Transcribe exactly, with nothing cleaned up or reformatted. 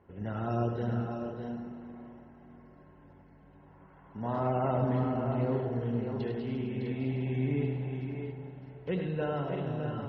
نادى ما من يوم جديد إلا